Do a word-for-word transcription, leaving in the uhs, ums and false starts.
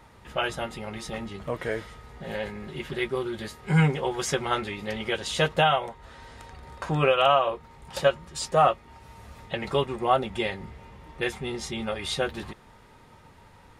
fly something on this engine. Okay. And if they go to this over seven hundred, then you got to shut down, pull it out, shut, stop, and go to run again. That means, you know, you shut the